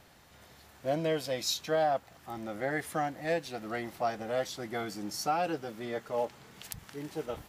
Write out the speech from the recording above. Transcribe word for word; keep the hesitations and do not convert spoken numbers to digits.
Then there's a strap on the very front edge of the rain fly that actually goes inside of the vehicle into the